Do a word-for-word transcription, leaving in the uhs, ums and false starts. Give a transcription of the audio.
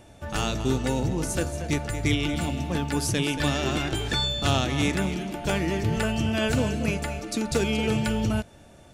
ആകുമോ സത്യത്തിൽ നമ്മൾ മുസൽമാൻ? ആയിരം കള്ളങ്ങൾ ഒന്നിച്ചു ചൊല്ലുന്ന